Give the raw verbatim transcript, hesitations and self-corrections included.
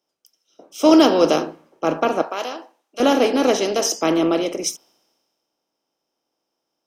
Fou neboda, per part de pare, de la reina regent d'Espanya Maria Cristina.